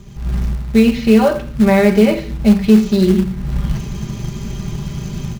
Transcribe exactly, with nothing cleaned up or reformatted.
Refield, Meredith, and Chrissy.